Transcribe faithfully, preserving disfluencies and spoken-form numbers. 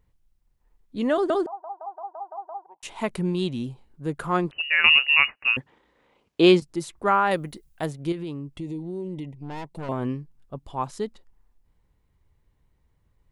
You know, Hecamede, the conqueror, is described as giving to the wounded Macron a posset.